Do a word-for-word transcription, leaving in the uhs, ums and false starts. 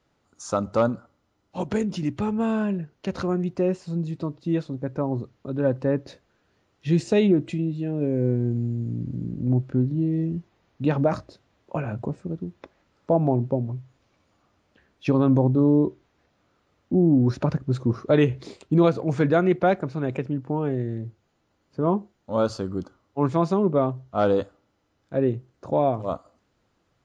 Santon. Oh, Bent, il est pas mal. quatre-vingts de vitesse, soixante-dix-huit en tir, soixante-quatorze de la tête. J'essaye le Tunisien euh, Montpellier. Gerbart. Oh la coiffure et tout. Pas mal, pas mal. Girondin de Bordeaux. Ouh, Spartak Moscou. Allez, il nous reste, on fait le dernier pack, comme ça on est à quatre mille points et... C'est bon? Ouais, c'est good. On le fait ensemble ou pas? Allez. Allez, trois. Ouais.